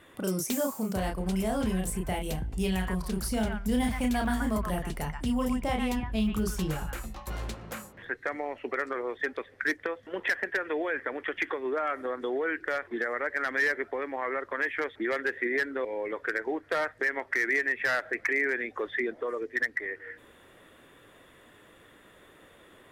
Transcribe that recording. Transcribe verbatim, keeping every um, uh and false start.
producido junto a la comunidad universitaria y en la construcción de una agenda más democrática, igualitaria e inclusiva. Estamos superando los doscientos inscriptos, mucha gente dando vueltas, muchos chicos dudando, dando vueltas, y la verdad que en la medida que podemos hablar con ellos y van decidiendo los que les gusta, vemos que vienen, ya se inscriben y consiguen todo lo que tienen que